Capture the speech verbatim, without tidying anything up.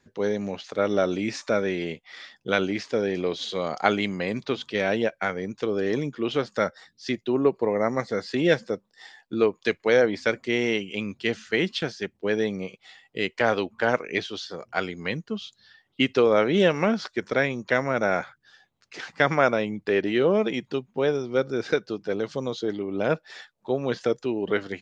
puede mostrar la lista de la lista de los uh, alimentos que hay a- adentro de él, incluso hasta si tú lo programas así, hasta lo te puede avisar que en qué fecha se pueden eh, eh, caducar esos uh, alimentos y todavía más que traen cámara cámara interior y tú puedes ver desde tu teléfono celular cómo está tu refrigerador